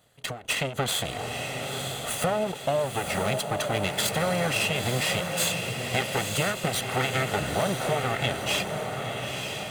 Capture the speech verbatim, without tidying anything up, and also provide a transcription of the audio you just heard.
to achieve a seal. Foam all the joints between exterior sheathing sheets. If the gap is greater than one quarter inch,